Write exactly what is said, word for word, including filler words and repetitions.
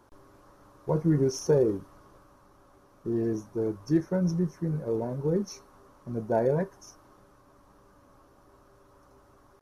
What will you say is the difference between a language and a dialect?